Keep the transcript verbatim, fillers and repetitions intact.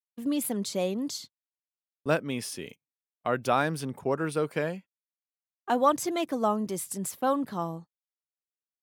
Give me some change. Let me see. Are dimes and quarters okay? I want to make a long-distance phone call.